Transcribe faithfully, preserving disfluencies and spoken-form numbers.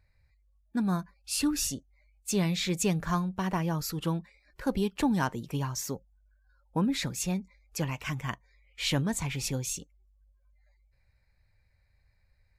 那么休息既然是健康八大要素中特别重要的一个要素，我们首先就来看看什么才是休息。